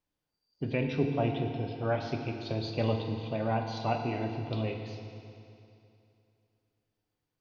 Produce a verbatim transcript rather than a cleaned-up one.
The ventral plate of the thoracic exoskeleton flare out slightly over the legs.